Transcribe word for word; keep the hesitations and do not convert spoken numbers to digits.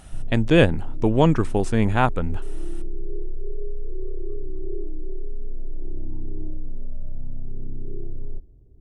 And then, the wonderful thing happened.